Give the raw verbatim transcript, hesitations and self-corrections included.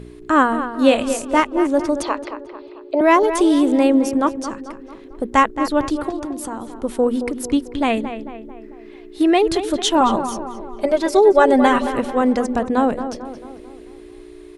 Ah, yes, that was little Tuck. In reality, his name was not Tuck, but that was what he called himself before he could speak plain. He meant it for Charles, and it is all one enough if one does but know it.